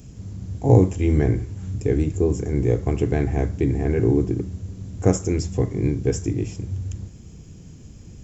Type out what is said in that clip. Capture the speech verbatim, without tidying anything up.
All three men, their vehicles and their contraband have been handed over to customs for investigation.